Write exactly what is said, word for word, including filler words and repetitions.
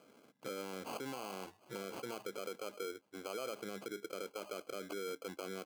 Suma, suma pe care toate, valoarea finanțării pe care toate atrag compania